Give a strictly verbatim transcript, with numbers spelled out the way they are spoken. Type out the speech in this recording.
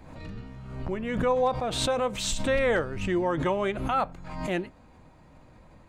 When you go up a set of stairs, you are going up and